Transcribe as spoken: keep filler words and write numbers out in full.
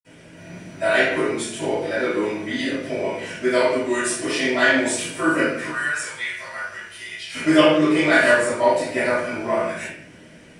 that I couldn't talk, let alone read a poem, without the words pushing my most fervent prayers away from my ribcage, without looking like I was about to get up and run.